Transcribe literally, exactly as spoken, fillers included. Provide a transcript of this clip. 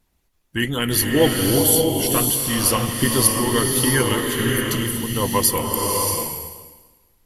Wegen eines Rohrbruchs stand die Sankt Petersburger Kehre knietief unter Wasser.